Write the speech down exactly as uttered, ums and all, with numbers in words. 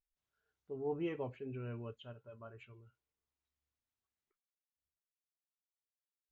तो वो भी एक ऑप्शन जो है वो अच्छा रहता है बारिशों में।